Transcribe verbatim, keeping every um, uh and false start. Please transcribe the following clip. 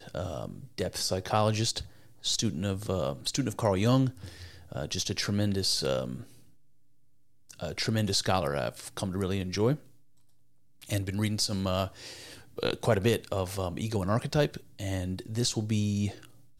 um, depth psychologist, student of uh, student of Carl Jung, uh, just a tremendous, um, a tremendous scholar I've come to really enjoy, and been reading some uh, uh, quite a bit of um, Ego and Archetype, and this will be